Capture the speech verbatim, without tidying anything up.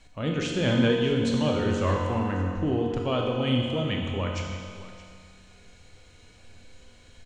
I understand that you and some others are forming a pool to buy the Lane Fleming collection.